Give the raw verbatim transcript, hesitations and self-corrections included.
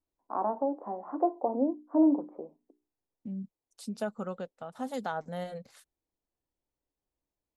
알아서 잘 하겠거니 하는 거지. 음, 진짜 그러겠다. 사실 나는